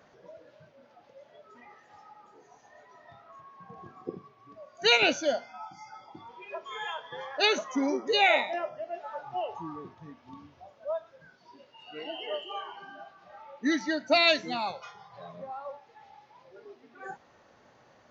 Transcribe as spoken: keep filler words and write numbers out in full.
Finish it. It's two, yeah. Use your ties now.